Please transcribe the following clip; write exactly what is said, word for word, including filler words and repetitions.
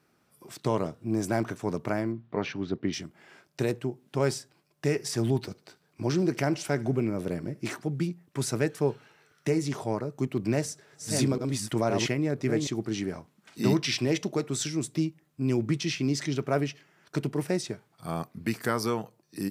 Втора, не знаем какво да правим, просто ще го запишем. Трето, т.е. те се лутат. Можем да кажем, че това е губене на време и какво би посъветвал тези хора, които днес взимат ами, това решение, а ти вече си го преживял. И... Да учиш нещо, което всъщност ти не обичаш и не искаш да правиш като професия. А, бих казал,